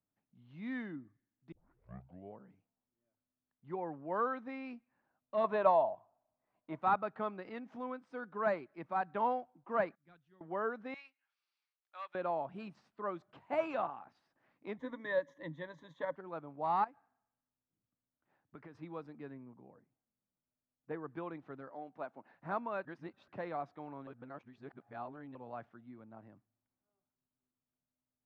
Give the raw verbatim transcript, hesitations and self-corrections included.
You deserve glory. You're worthy of it all. If I become the influencer, great. If I don't, great. God, you're worthy of it all. He throws chaos into the midst in Genesis chapter eleven. Why? Because he wasn't getting the glory. They were building for their own platform. How much there's chaos going on in the life for you and not him?